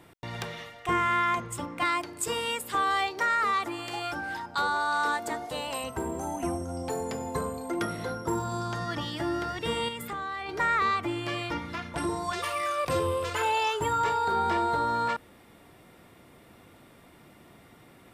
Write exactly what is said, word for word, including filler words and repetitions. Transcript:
까치까치 설날은 어저께고요. 우리 우리 설날은 오늘이래요.